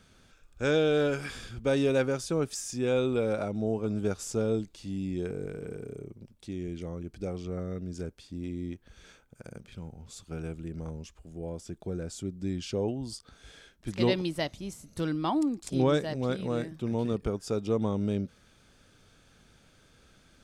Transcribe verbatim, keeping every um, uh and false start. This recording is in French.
Euh, ben, il y a la version officielle euh, Amour universel qui, euh, qui est genre, il n'y a plus d'argent, mise à pied, euh, puis on, on se relève les manches pour voir c'est quoi la suite des choses. Puis Parce que là, mise à pied, c'est tout le monde qui est ouais, mis à ouais, pied. Oui, ouais, tout le monde okay. a perdu sa job en même temps.